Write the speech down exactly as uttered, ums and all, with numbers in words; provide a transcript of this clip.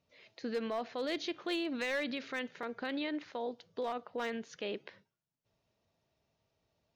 to the morphologically very different Franconian fault block landscape.